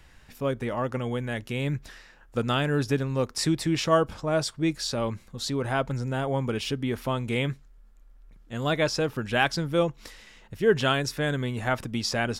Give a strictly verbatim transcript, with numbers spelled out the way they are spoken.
I feel like they are going to win that game. The Niners didn't look too, too sharp last week, so we'll see what happens in that one, but it should be a fun game. And like I said, for Jacksonville, if you're a Giants fan, I mean, you have to be satisfied